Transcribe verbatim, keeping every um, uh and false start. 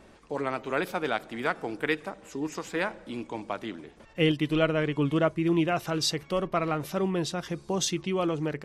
por la naturaleza de la actividad concreta, su uso sea incompatible. El titular de Agricultura pide unidad al sector para lanzar un mensaje positivo a los mercados.